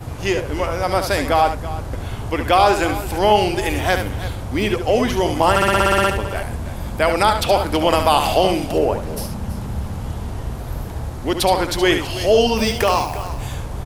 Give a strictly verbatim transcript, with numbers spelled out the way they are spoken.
here. I'm not saying God, but God is enthroned in heaven. We need to always remind people of that. That we're not talking to one of our homeboys. We're talking to a holy God.